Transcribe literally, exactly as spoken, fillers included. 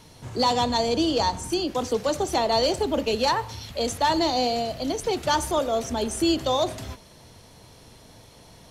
La ganadería, sí, por supuesto se agradece porque ya están, eh, en este caso los maicitos,